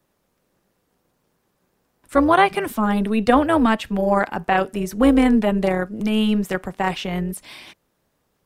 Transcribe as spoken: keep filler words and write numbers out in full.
From what I can find, we don't know much more about these women than their names, their professions.